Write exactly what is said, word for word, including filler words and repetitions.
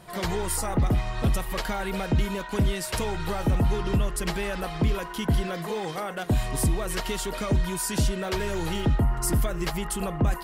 Kavo saba natafakari madini ya kwenye store brother. Mgudu unaotembea na bila kiki na go harder. Usiwaze kesho ka ujihusishi na leo hii. Sifadhi vitu na baki